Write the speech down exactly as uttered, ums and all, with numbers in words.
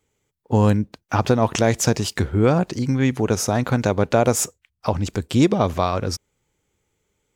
Und habe dann auch gleichzeitig gehört, irgendwie, wo das sein könnte, aber da das auch nicht begehbar war oder so,